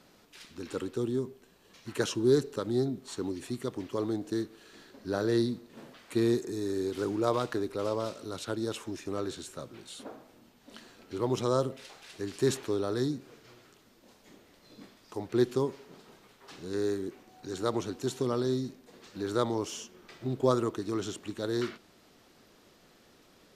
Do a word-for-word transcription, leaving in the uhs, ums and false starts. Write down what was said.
del territorio y que a su vez también se modifica puntualmente la ley que eh, regulaba, que declaraba las áreas funcionales estables. Les vamos a dar el texto de la ley completo, eh, les damos el texto de la ley, les damos un cuadro que yo les explicaré.